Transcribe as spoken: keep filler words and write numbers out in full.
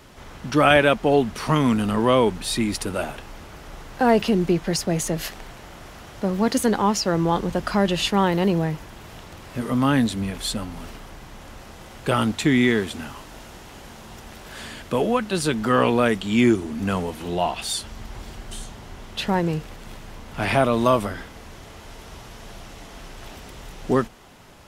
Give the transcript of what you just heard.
Dried-up old prune in a robe sees to that. I can be persuasive. But what does an Oseram want with a Carja shrine, anyway? It reminds me of someone. Gone two years now. But what does a girl like you know of loss? Try me. I had a lover. Worked